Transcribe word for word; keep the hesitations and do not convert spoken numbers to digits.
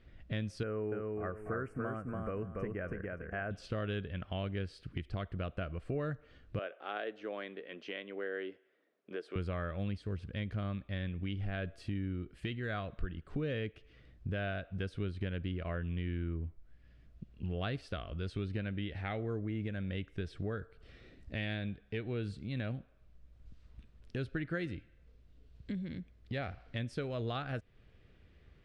And so our first month, both together, ads started in August. We've talked about that before, but I joined in January. This was our only source of income, and we had to figure out pretty quick that this was going to be our new lifestyle. This was going to be, how were we going to make this work? And it was, you know, it was pretty crazy. Mm-hmm. Yeah. And so a lot has